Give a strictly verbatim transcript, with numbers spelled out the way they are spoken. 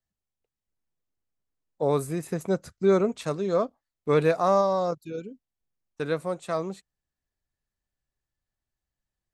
O zil sesine tıklıyorum, çalıyor. Böyle aa diyorum. Telefon çalmış.